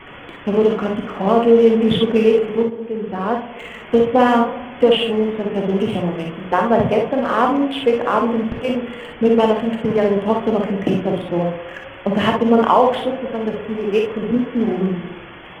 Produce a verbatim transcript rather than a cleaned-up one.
Da wurde gerade die Kordel irgendwie so gelegt, unten den Saß. Das war sehr schön, so ein persönlicher Moment. Und dann war ich gestern Abend, spät Abend im Film, mit meiner fünfzehnjährigen Tochter noch in Petersdorf. Und da hatte man auch sozusagen das Privileg von hinten oben